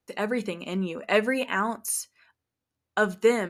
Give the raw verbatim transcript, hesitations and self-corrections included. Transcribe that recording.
everything in you, every ounce of them